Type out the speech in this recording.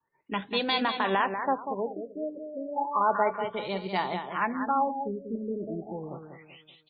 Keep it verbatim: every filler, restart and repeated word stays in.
Nachdem er nach Alaska zurückkehrte, arbeitete er wieder als Anwalt in den U-Boot.